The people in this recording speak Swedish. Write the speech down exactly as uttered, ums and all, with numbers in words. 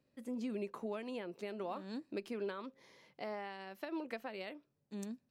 liten unicorn egentligen då. Mm. Med kul namn. Eh, fem olika färger. Mm.